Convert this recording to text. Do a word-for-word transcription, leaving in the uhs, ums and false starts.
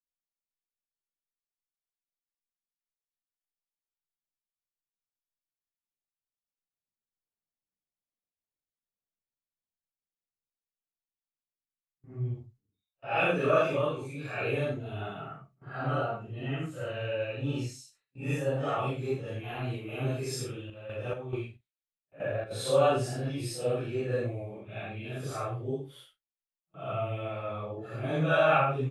إمم. عارف دلوقتي برضه في حاليًا آه، محمد عبد المنعم في نيس، نيس ده نادي عريق جدًا يعني وياما كسب الدوري، آآ بس هو السنة دي بيستراجل جدًا ويعني بينافس على الهبوط، آآ وكمان بقى عبد